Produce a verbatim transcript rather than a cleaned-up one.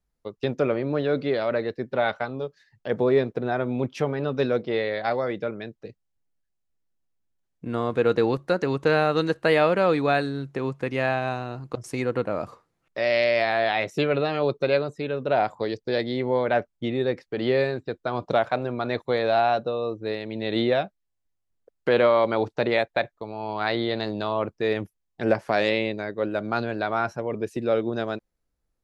Pues siento lo mismo yo que ahora que estoy trabajando, he podido entrenar mucho menos de lo que hago habitualmente. No, pero ¿te gusta? ¿Te gusta dónde estás ahora o igual te gustaría conseguir otro trabajo? Eh, a decir verdad, me gustaría conseguir otro trabajo. Yo estoy aquí por adquirir experiencia, estamos trabajando en manejo de datos, de minería, pero me gustaría estar como ahí en el norte, en, en la faena, con las manos en la masa, por decirlo de alguna manera.